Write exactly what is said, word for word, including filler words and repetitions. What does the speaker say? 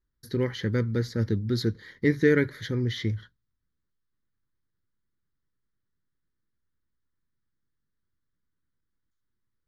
تروح شباب بس هتتبسط. انت ايه رايك في شرم الشيخ؟